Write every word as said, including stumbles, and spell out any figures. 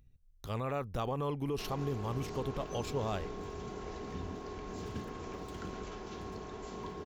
কানাডার দাবানলগুলোর সামনে মানুষ কতটা অসহায়।